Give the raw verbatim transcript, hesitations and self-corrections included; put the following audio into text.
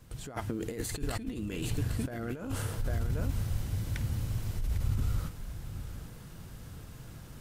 Dropping, it's cocooning me. Fair enough, fair enough.